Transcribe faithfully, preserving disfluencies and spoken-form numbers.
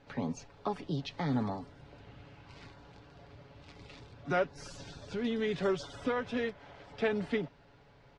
prints of each animal. That's three meters thirty, ten feet.